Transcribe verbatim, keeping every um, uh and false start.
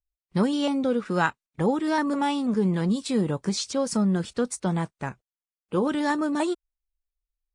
ノイエンドルフはロールアムマイン郡のにじゅうろく市町村の一つとなった。ロールアムマイン